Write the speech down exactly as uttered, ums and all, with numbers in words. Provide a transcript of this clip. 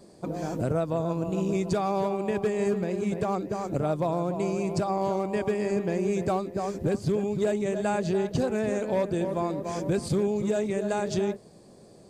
रवानी जानिबे मैदान रवानी जानिबे मैदान به سوی لشکر عدوان به سوی لشکر